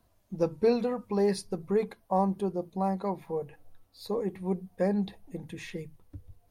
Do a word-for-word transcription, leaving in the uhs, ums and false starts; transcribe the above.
The builder placed the brick onto the plank of wood, so it would bend into shape.